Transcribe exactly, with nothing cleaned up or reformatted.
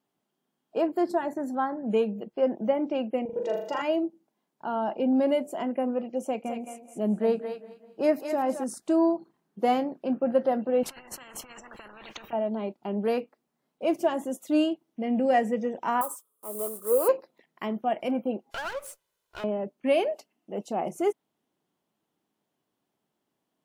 If the choice is one, they then take the input of time uh, in minutes and convert it to seconds, then break. If choice is two, then input the temperature in Celsius and convert it to Fahrenheit and break. If choice is three, then do as it is asked and then break. And for anything else, uh, print the choices.